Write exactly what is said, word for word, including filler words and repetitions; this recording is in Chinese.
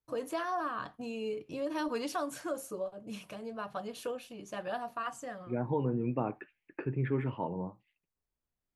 回家啦，你因为他要回去上厕所，你赶紧把房间收拾一下，别让他发现了。然后呢，你们把客客厅收拾好了吗？